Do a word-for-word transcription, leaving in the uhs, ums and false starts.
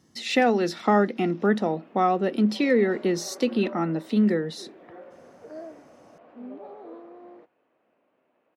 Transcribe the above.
The shell is hard and brittle, while the interior is sticky on the fingers.